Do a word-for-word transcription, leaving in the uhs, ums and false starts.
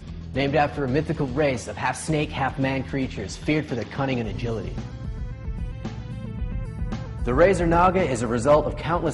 Named after a mythical race of half-snake, half-man creatures feared for their cunning and agility. The Razor Naga is a result of countless